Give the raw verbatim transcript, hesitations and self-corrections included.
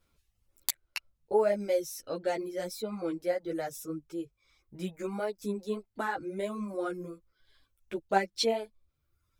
O M S, Organisation Mondiale de la Santé, di juma tindin kpa mémouanou, tukpa tchè